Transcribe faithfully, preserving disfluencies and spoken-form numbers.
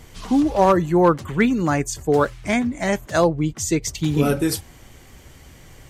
who are your green lights for N F L Week sixteen? Well, at this